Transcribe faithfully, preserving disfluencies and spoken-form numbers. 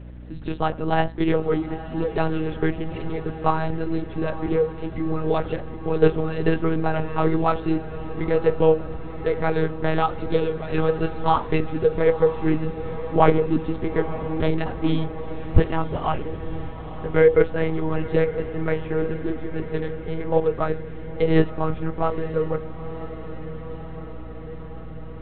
It's just like the last video where you can look down in the description and you can find the link to that video if you want to watch it before this one. It doesn't really matter how you watch these because they both, they kind of ran out together. But anyways, let's hop into the very first reason why your Bluetooth speaker may not be putting out the audio. The very first thing you want to check is to make sure the Bluetooth antenna in your mobile device is functioning properly. So